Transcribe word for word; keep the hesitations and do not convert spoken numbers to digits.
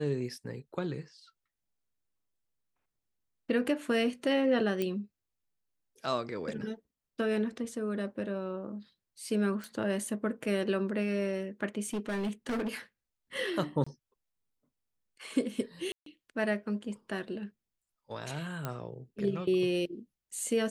de Disney. ¿Cuál es? Creo que fue este de Aladdin. Oh, qué Pero buena. no- todavía no estoy segura, pero sí me gustó ese porque el hombre participa en la historia para conquistarla. Wow, qué loco. Y sí, o